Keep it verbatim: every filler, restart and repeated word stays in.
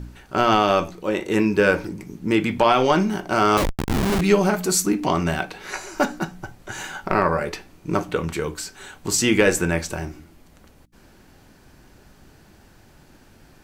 uh, and uh, maybe buy one. Uh, maybe you'll have to sleep on that. All right, enough dumb jokes. We'll see you guys the next time.